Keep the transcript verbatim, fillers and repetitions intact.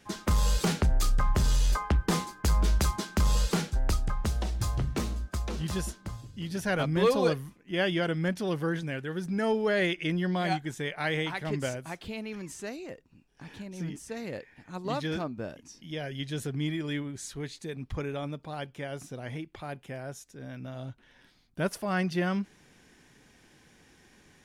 You just you just had a I mental av- yeah you had a mental aversion there. There was no way in your mind yeah, you could say I hate I cumbets. Could, I can't even say it. I can't even so say it. I love just, cumbets. Yeah, you just immediately switched it and put it on the podcast. Said I hate podcasts, and uh, that's fine, Jim.